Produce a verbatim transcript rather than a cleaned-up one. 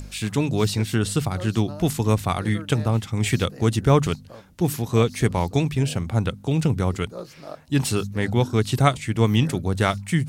使中国刑事司法制度不符合法律正当程序的国际标准，不符合确保公平审判的公正标准。因此，美国和其他许多民主国家拒